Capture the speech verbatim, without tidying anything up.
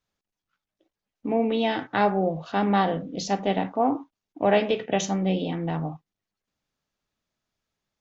Mumia Abu Jamal esaterako, oraindik presondegian dago.